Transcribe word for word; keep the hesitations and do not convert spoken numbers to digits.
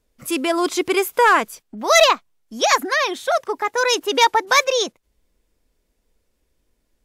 Тебе лучше перестать. Боря, я знаю шутку, которая тебя подбодрит.